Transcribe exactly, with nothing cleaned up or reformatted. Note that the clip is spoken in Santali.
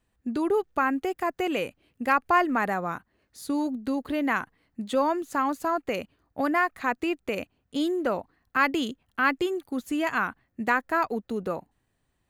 ᱫᱩᱲᱩᱵ ᱯᱟᱱᱛᱮ ᱠᱟᱛᱮᱞᱮ ᱜᱟᱯᱟᱞ ᱢᱟᱨᱟᱣᱟ ᱾ᱥᱩᱠ ᱫᱩᱠ ᱨᱮᱱᱟᱜ ᱡᱚᱢ ᱥᱟᱣ ᱥᱟᱣᱛᱮ ᱚᱱᱟ ᱠᱷᱟᱹᱛᱤᱨ ᱛᱮ ᱤᱧ ᱫᱚ ᱟᱹᱰᱤ ᱟᱸᱴᱤᱧ ᱠᱩᱥᱤᱭᱟᱜᱼᱟ ᱫᱟᱠᱟ ᱩᱛᱩ ᱫᱚ᱾